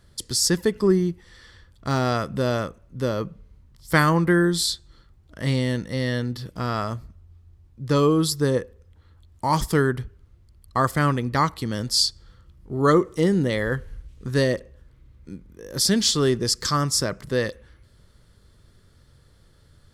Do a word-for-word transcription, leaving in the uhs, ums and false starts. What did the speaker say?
specifically uh, the the founders and and uh, those that authored our founding documents wrote in there that essentially this concept that